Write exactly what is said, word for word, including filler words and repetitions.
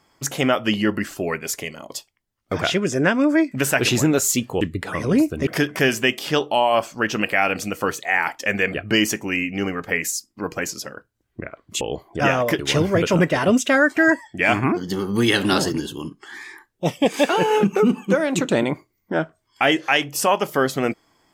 came out the year before this came out. Okay. Oh, she was in that movie? The second She's one. in the sequel. She becomes really? Because they, they kill off Rachel McAdams in the first act, and then yeah. basically Noomi Rapace replaces her. Yeah. Chill, yeah. Uh, kill one, Rachel McAdams' character? Yeah. Mm-hmm. We have not seen this one. uh, they're, they're entertaining. Yeah. I, I saw the first one, and